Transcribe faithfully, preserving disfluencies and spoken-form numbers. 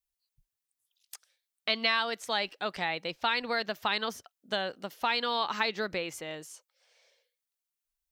And now it's like, okay, they find where the final the the final Hydra base is.